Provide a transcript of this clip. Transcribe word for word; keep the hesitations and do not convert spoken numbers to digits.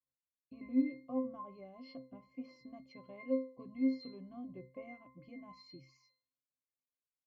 Il eut hors mariage un fils naturel connu sous le nom de père Bienassis.